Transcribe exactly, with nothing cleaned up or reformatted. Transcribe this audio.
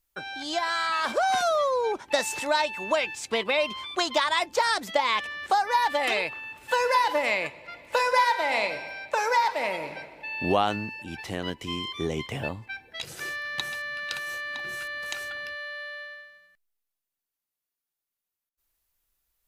Yahoo! The strike worked, Squidward. We got our jobs back. Forever! Forever! Forever! Forever! One eternity later.